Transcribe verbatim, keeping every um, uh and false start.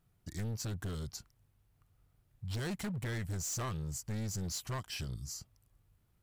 Into good. Jacob gave his sons these instructions.